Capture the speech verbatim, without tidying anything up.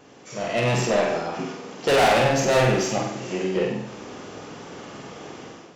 My N S life ah okay lah N S life is not really bad